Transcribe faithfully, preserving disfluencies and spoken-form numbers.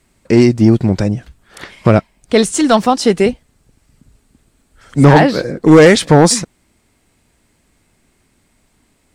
et des hautes montagnes. Voilà. Quel style d'enfant tu étais ? Non, euh, ouais, je pense.